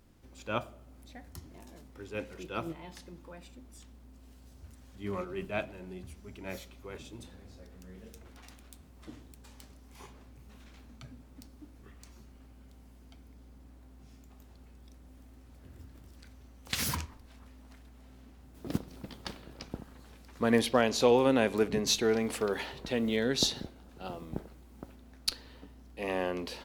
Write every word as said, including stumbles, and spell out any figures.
stuff? Sure. Yeah. Present their stuff. You can ask them questions. Do you want to read that, and then these, we can ask you questions? Yes, I can read it. My name is Brian Sullivan. I've lived in Sterling for ten years. Um, and